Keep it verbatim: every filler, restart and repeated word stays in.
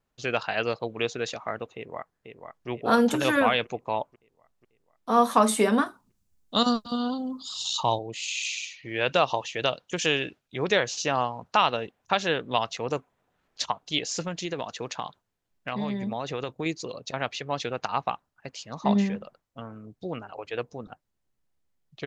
岁的孩子和五六岁的小孩儿都可以玩儿，可以玩儿。如果嗯，就它那个房儿也是不高，呃好学吗？嗯，好学的，好学的，就是有点像大的，它是网球的场地，四分之一的网球场，然后羽嗯毛球的规则加上乒乓球的打法，还挺好学嗯的。嗯，不难，我觉得不难。